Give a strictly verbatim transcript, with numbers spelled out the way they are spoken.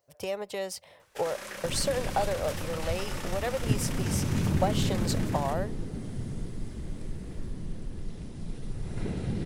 damages or, or certain other, or you're late, whatever these, these questions are,